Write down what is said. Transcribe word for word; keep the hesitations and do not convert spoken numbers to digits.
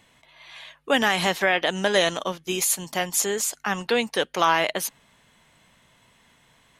When I have read a million of these sentences, I'm going to apply as